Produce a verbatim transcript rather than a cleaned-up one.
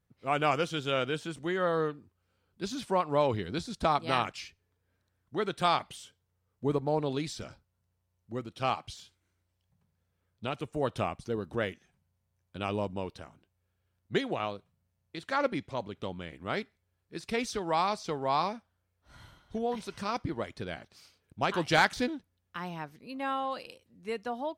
Oh, no, this is, uh, this is, we are, this is front row here. This is top yeah. notch. We're the tops. We're the Mona Lisa. We're the tops. Not the Four Tops. They were great. And I love Motown. Meanwhile, it's got to be public domain, right? Is Que Sera, Sera? Who owns the copyright to that? Michael I, Jackson? I have, you know, the, the whole